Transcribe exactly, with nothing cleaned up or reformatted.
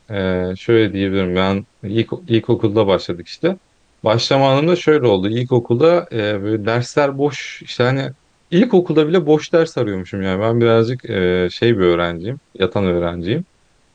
Ee, şöyle diyebilirim, ben ilk, ilkokulda başladık işte. Başlama anımda şöyle oldu. İlkokulda e, böyle dersler boş işte, hani ilkokulda bile boş ders arıyormuşum yani. Ben birazcık e, şey bir öğrenciyim. Yatan öğrenciyim.